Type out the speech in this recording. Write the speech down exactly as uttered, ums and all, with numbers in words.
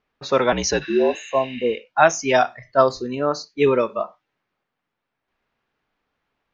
Los organizativos son de Asia, Estados Unidos y Europa.